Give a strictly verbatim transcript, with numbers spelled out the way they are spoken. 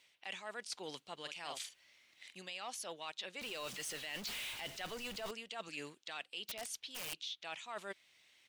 at Harvard School of Public Health. You may also watch a video of this event at w w w dot h s p h dot harvard dot edu.